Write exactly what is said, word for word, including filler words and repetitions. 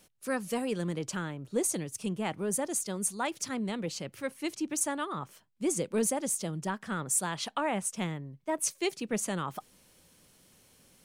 For a very limited time, listeners can get Rosetta Stone's lifetime membership for fifty percent off. Visit rosettastone.com slash rs10. That's fifty percent off.